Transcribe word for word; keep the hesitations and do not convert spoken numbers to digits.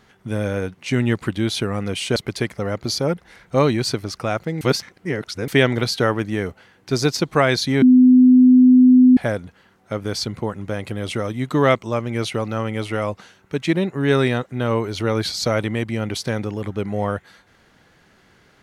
the junior producer on this particular episode. Oh, Yusuf is clapping. Fia, I'm going to start with you. Does it surprise you, head of this important bank in Israel? You grew up loving Israel, knowing Israel, but you didn't really know Israeli society. Maybe you understand a little bit more.